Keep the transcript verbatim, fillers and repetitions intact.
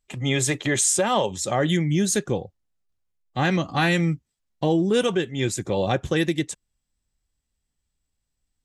music yourselves. Are you musical? I'm I'm a little bit musical. I play the guitar.